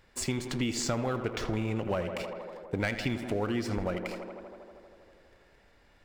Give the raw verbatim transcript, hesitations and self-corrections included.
seems to be somewhere between like the nineteen forties and like